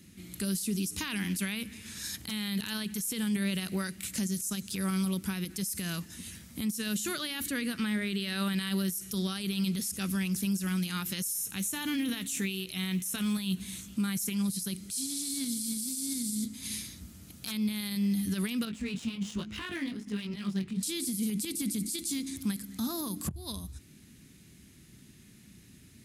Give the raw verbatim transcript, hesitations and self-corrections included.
goes through these patterns, right? And I like to sit under it at work because it's like your own little private disco. And so shortly after I got my radio and I was delighting and discovering things around the office, I sat under that tree and suddenly my signal was just like, and then the rainbow tree changed what pattern it was doing, and it was like, I'm like, oh, cool.